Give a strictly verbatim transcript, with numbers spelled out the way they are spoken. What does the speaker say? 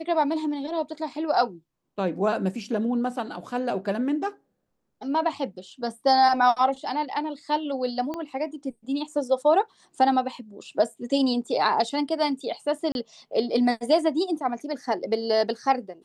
فكره بعملها من غيرها وبتطلع حلوه قوي. طيب ومفيش ليمون مثلا او خل او كلام من ده؟ ما بحبش، بس انا ما اعرفش، انا انا الخل والليمون والحاجات دي بتديني احساس زفاره فانا ما بحبوش. بس تاني انت عشان كده انت احساس المزازه دي انت عملتيه بالخل بالخردل.